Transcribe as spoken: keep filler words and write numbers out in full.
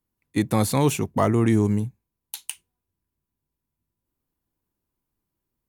Ìtànṣán òṣùpá lórí omi.